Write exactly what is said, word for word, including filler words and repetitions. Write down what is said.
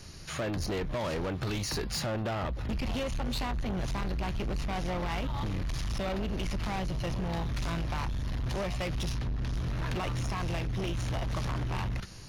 friends nearby when police had turned up. You could hear some shouting that sounded like it was further away, mm. so I wouldn't be surprised if there's more round the back, or if they've just, like, standalone police that have gone round the back.